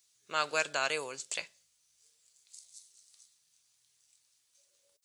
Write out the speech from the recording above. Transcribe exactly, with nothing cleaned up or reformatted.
ma a guardare oltre.